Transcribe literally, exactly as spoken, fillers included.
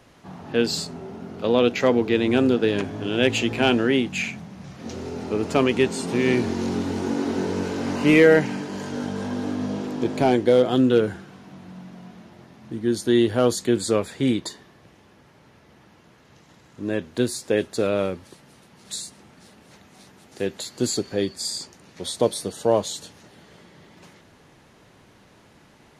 has a lot of trouble getting under there, and it actually can't reach. By the time it gets to here, it can't go under because the house gives off heat, and that dis that uh, that dissipates or stops the frost.